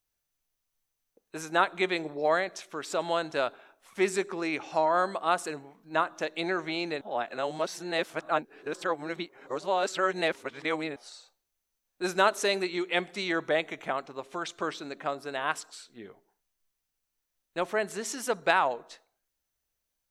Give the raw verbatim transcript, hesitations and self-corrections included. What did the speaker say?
This is not giving warrant for someone to physically harm us and not to intervene. And this is not saying that you empty your bank account to the first person that comes and asks you. No, friends, this is about